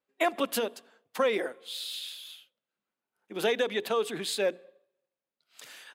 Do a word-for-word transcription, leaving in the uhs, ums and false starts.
impotent prayers. It was A W Tozer who said,